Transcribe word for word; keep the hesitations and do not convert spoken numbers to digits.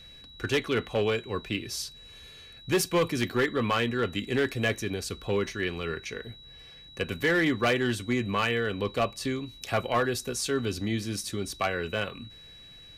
particular poet or piece. This book is a great reminder of the interconnectedness of poetry and literature, that the very writers we admire and look up to have artists that serve as muses to inspire them.